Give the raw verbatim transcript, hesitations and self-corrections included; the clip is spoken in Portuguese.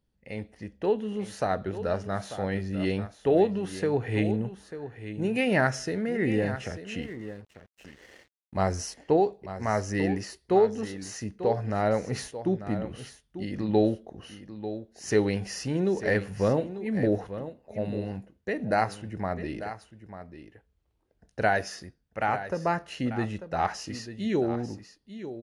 entre todos os sábios das nações e em todo o seu reino, ninguém há semelhante a ti. Mas, to, mas eles todos se tornaram estúpidos e loucos. Seu ensino é vão e morto, como um pedaço de madeira. Traz-se prata batida de Tarsis e ouro,